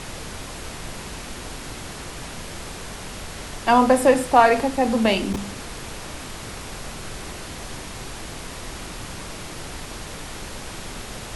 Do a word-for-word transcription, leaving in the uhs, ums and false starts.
É uma pessoa histórica que é do bem.